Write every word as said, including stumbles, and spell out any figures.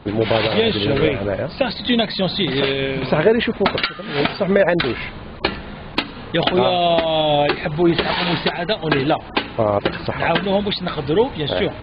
المبادرة هنايا سي اون اكسيون سي بصح غير يشوفوا بصح ما عندوش يا خويا يحبوا يسعفوا مساعدة اوني لا اه صح نعاونوهم واش نقدروا بيان سور